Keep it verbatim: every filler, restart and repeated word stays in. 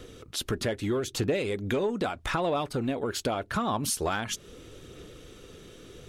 Protect yours today at go dot palo alto networks dot com slash